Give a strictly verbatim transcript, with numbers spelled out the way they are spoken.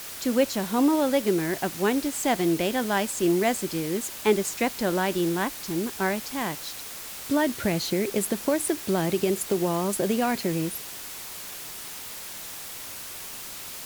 to which a homooligomer of one to seven beta-lysine residues and a streptolidine lactam are attached. Blood pressure is the force of blood against the walls of the arteries.